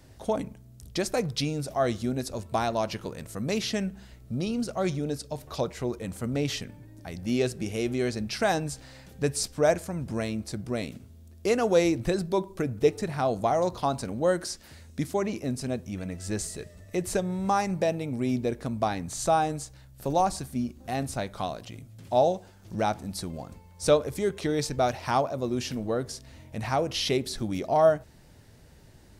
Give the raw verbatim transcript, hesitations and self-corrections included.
Coin. Just like genes are units of biological information, memes are units of cultural information, ideas, behaviors, and trends that spread from brain to brain. In a way, this book predicted how viral content works before the internet even existed. It's a mind-bending read that combines science, philosophy, and psychology, all wrapped into one. So if you're curious about how evolution works and how it shapes who we are,